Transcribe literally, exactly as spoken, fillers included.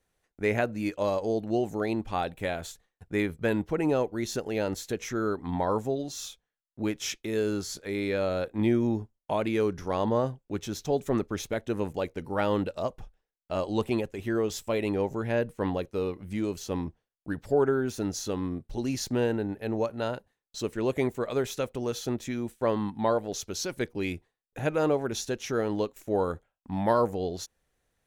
They had the uh, old Wolverine podcast. They've been putting out recently on Stitcher Marvels, which is a uh, new audio drama, which is told from the perspective of like the ground up, uh, looking at the heroes fighting overhead from like the view of some reporters and some policemen and, and whatnot. So if you're looking for other stuff to listen to from Marvel specifically, head on over to Stitcher and look for Marvels.